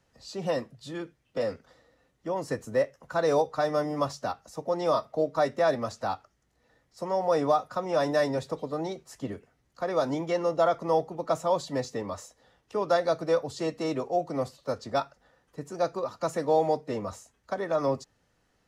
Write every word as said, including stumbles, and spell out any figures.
詩編じゅっぺんよん節で彼を垣間見ました。そこにはこう書いてありました。その思いは神はいないの一言に尽きる。彼は人間の堕落の奥深さを示しています。今日大学で教えている多くの人たちが哲学博士号を持っています。彼らのうち